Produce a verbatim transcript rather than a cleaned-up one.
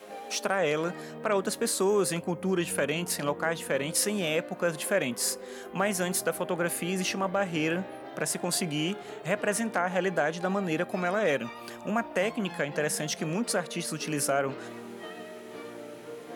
mostrar ela para outras pessoas, em culturas diferentes, em locais diferentes, em épocas diferentes. Mas antes da fotografia existe uma barreira para se conseguir representar a realidade da maneira como ela era. Uma técnica interessante que muitos artistas utilizaram